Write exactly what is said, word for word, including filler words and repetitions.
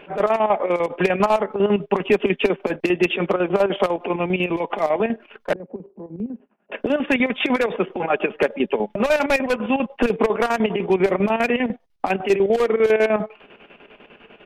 cadra plenar în procesul acesta de decentralizare și autonomie locale, care a fost promis. Însă eu ce vreau să spun în acest capitol? Noi am mai văzut programe de guvernare anterior